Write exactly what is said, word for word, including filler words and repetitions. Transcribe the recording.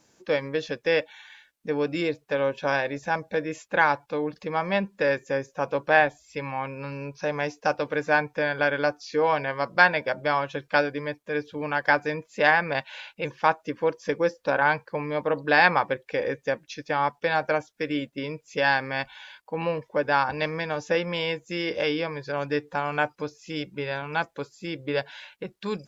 e invece te, devo dirtelo, cioè eri sempre distratto, ultimamente sei stato pessimo, non sei mai stato presente nella relazione. Va bene che abbiamo cercato di mettere su una casa insieme e infatti forse questo era anche un mio problema perché si- ci siamo appena trasferiti insieme comunque da nemmeno sei mesi e io mi sono detta non è possibile, non è possibile e tu